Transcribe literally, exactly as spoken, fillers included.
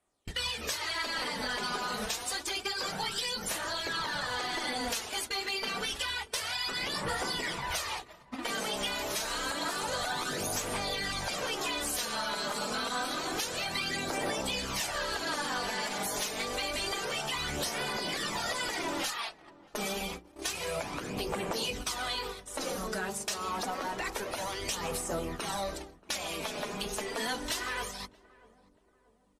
Scars on my back from your life, so don't think it's in the past.